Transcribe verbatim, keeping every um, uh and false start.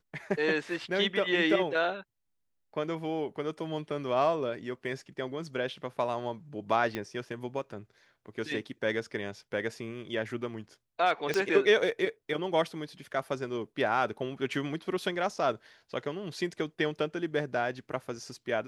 Esses Não, então, kibiri aí então, tá. quando eu vou, quando eu tô montando aula e eu penso que tem algumas brechas pra falar uma bobagem assim, eu sempre vou botando. Porque eu sei Sim. que pega as crianças, pega assim e ajuda muito. Ah, com Assim, eu, certeza. eu, eu, eu não gosto muito de ficar fazendo piada, como eu tive muito professor engraçado. Só que eu não sinto que eu tenho tanta liberdade pra fazer essas piadas